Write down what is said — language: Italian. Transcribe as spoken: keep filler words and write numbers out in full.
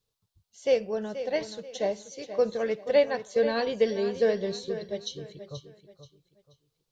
Seguono tre successi contro le tre nazionali delle isole del Sud Pacifico.